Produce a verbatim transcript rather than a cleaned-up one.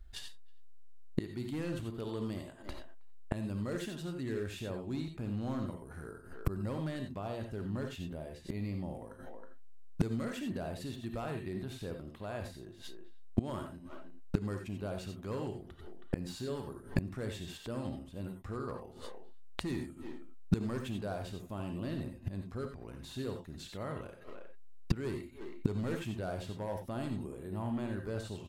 It begins with a lament. And the merchants of the earth shall weep and mourn over her, for no man buyeth their merchandise any more. The merchandise is divided into seven classes. One, the merchandise of gold, and silver, and precious stones, and of pearls. Two, the merchandise of fine linen, and purple, and silk, and scarlet. Three, the merchandise of all fine wood, and all manner of vessels